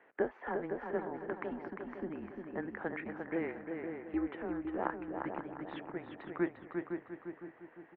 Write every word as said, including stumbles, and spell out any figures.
Thus, having settled the peace of the cities and the countries there, he returned back at the beginning of spring to Grit.